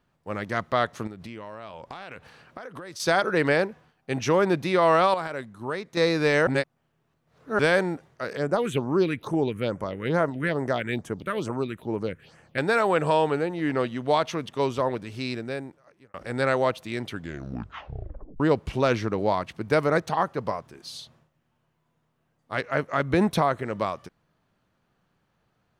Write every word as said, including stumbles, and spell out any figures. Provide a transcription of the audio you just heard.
when I got back from the D R L. I had a, I had a great Saturday, man. Enjoying the D R L. I had a great day there. Then, and that was a really cool event, by the way. We haven't, we haven't gotten into it, but that was a really cool event. And then I went home, and then, you know, you watch what goes on with the Heat, and then, you know, and then I watched the Inter game. Real pleasure to watch. But, Devin, I talked about this. I, I've, I've been talking about this.